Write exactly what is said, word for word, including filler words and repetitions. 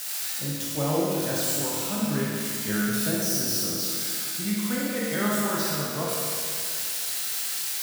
and twelve S four hundred air defense systems. The Ukrainian Air Force had a rough